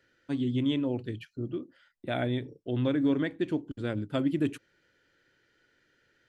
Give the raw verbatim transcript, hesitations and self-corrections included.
yeni yeni ortaya çıkıyordu. Yani onları görmek de çok güzeldi. Tabii ki de çok